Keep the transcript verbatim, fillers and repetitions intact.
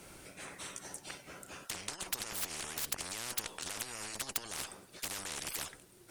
Il monaco davvero imprignato l'aveva veduto là, in America.